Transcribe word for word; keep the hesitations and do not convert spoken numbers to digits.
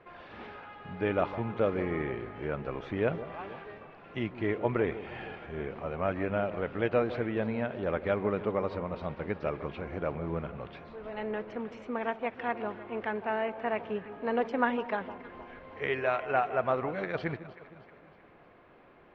de la Junta de, de Andalucía y que, hombre, eh, además llena, repleta de sevillanía y a la que algo le toca a la Semana Santa. ¿Qué tal, consejera? Muy buenas noches. Muy buenas noches, muchísimas gracias, Carlos. Encantada de estar aquí. Una noche mágica. Eh, la, la, la madrugada que ha sido